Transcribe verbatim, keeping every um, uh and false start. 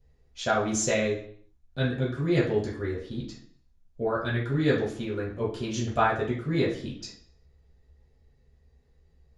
Shall we say an agreeable degree of heat, or an agreeable feeling occasioned by the degree of heat?